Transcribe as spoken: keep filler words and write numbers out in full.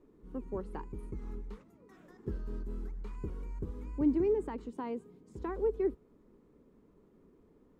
for four sets. When doing this exercise, start with your